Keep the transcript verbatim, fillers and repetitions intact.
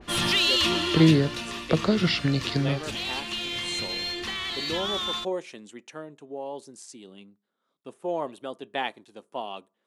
Привет. Покажешь мне кино? The normal proportions returned to walls and ceiling. The forms melted back into the fog,